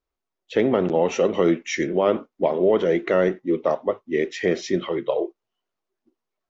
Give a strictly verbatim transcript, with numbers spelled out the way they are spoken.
請問我想去荃灣橫窩仔街要搭乜嘢車先去到